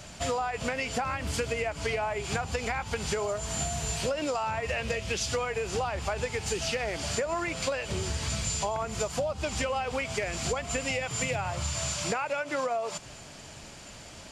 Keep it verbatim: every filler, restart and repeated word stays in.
Lied many times to the F B I. Nothing happened to her. Flynn lied, and they destroyed his life. I think it's a shame. Hillary Clinton, on the fourth of July weekend, went to the F B I, not under oath.